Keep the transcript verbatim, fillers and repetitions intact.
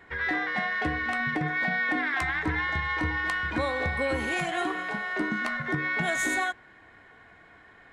Monggo hirup resep